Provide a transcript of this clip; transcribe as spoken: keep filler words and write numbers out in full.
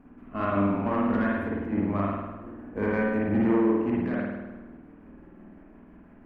en montrant effectivement une vidéo qui date